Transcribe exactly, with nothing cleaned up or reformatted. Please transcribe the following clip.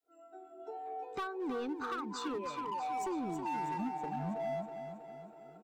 当年盼却自无逢。